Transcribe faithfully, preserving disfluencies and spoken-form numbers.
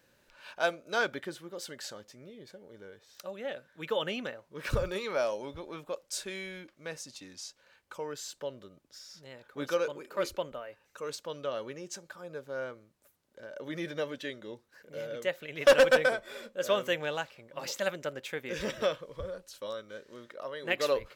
Um, no, because we've got some exciting news, haven't we, Lewis? Oh yeah, we got an email. We got an email. We've got we've got two messages, correspondence. Yeah, correspond- we've got a, we, correspondi. Correspondi. We need some kind of. Um, uh, we need another jingle. Yeah, um, we definitely need another jingle. That's one um, thing we're lacking. Oh, I still haven't done the trivia. Well, that's fine. We've, I mean, Next we've got week.